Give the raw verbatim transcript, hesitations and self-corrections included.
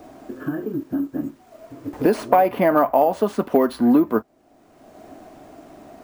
It's hiding something. This spy camera also supports looper.